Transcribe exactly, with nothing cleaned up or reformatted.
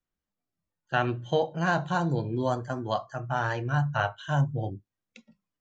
ฉันพบว่าผ้าห่มรวมสะดวกสบายมากกว่าผ้าห่ม